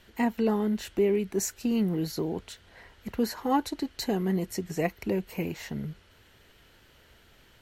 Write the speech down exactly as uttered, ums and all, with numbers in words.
avalanche buried the skiing resort, it was hard to determine its exact location.